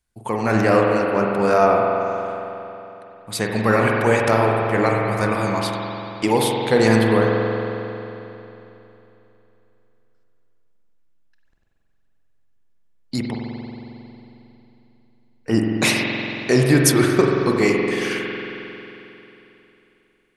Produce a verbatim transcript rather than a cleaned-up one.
buscar un aliado con el cual pueda, no sé, comparar respuestas o copiar las respuestas de los demás. ¿Y vos qué harías en su lugar? Y po- el, el YouTube, ok.